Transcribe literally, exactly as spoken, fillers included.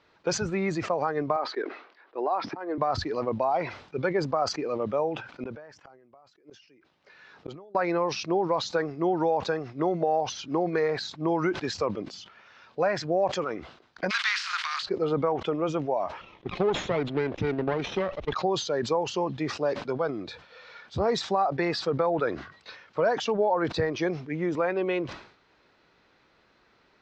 This is the Easy Fill hanging basket. The last hanging basket you'll ever buy, the biggest basket you'll ever build, and the best hanging basket in the street. There's no liners, no rusting, no rotting, no moss, no mess, no root disturbance. Less watering. In the base of the basket there's a built-in reservoir. The closed sides maintain the moisture, and the closed sides also deflect the wind. It's a nice flat base for building. For extra water retention, we use Lenamain